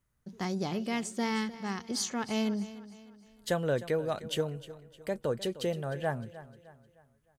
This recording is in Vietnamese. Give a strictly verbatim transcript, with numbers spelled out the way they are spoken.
tại dải Gaza và Israel. Trong lời kêu gọi chung, các tổ chức trên nói rằng